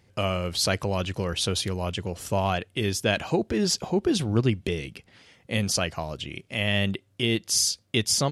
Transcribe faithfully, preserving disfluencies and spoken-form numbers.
of psychological or sociological thought is that hope is hope is really big in psychology, and it's it's something